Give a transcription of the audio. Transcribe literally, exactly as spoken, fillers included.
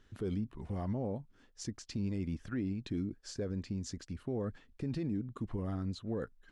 Philippe Rameau, sixteen eighty-three to seventeen sixty-four, continued Couperin's work.